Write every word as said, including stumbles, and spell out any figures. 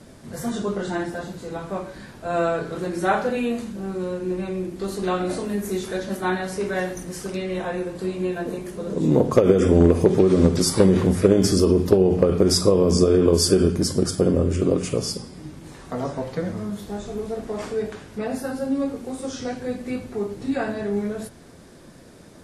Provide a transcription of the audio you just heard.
Samo še podprašanje staršem, če lahko uh, organizatorji, uh, ne vem, to so glavni osumljenci, še kakšne znane osebe v Sloveniji ali v tujini na teh področjih? No, kaj več bomo lahko povedali na tiskovni konferenci, zagotovo pa je preiskava zajela osebe, ki smo jih spremljali že dalj časa. Hvala, Popteve. Štaša Lozar, Popteve. Mene se zanima, kako so šle kaj te poti, a ne,